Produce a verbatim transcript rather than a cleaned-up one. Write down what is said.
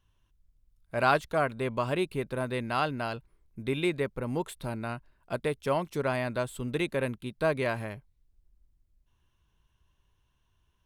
ਰਾਜਘਾਟ ਦੇ ਬਾਹਰੀ ਖੇਤਰਾਂ ਦੇ ਨਾਲ ਨਾਲ ਦਿੱਲੀ ਦੇ ਪ੍ਰਮੁੱਖ ਸਥਾਨਾਂ ਅਤੇ ਚੌਕ ਚੌਰਾਹਿਆਂ ਦਾ ਸੁੰਦਰੀਕਰਨ ਕੀਤਾ ਗਿਆ ਹੈ।